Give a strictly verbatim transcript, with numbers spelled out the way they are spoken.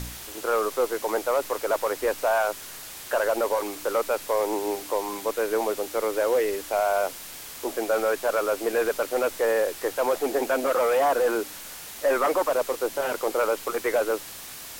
el central europeo que comentabas, porque la policía está cargando con pelotas, con, con botes de humo y con chorros de agua y está intentando echar a las miles de personas que, que estamos intentando rodear el, el banco para protestar contra las políticas del